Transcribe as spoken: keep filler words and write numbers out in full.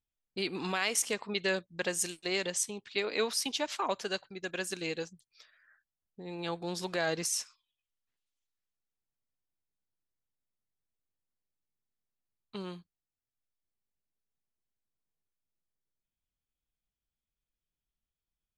E mais que a comida brasileira, assim, porque eu, eu sentia falta da comida brasileira em alguns lugares. Hum,